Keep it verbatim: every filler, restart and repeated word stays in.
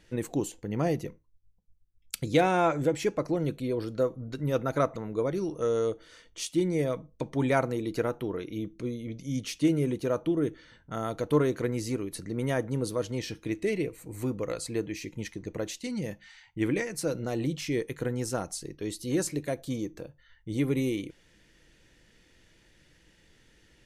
вкус, понимаете? Я вообще поклонник, я уже неоднократно вам говорил, э, чтения популярной литературы и, и, и чтения литературы, э, которая экранизируется. Для меня одним из важнейших критериев выбора следующей книжки для прочтения является наличие экранизации. То есть если какие-то евреи